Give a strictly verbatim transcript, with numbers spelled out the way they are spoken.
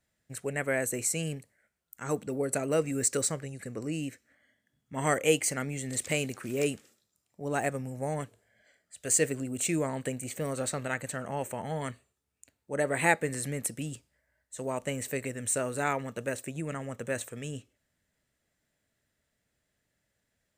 whenever as they seemed. I hope the words I love you is still something you can believe. My heart aches and I'm using this pain to create. Will I ever move on? Specifically with you, I don't think these feelings are something I can turn off or on. Whatever happens is meant to be. So while things figure themselves out, I want the best for you and I want the best for me.